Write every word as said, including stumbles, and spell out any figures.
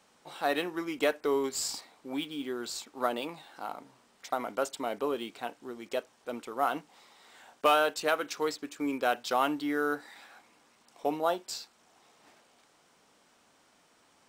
I didn't really get those weed eaters running. Um, try my best to my ability, can't really get them to run. But you have a choice between that John Deere Home Light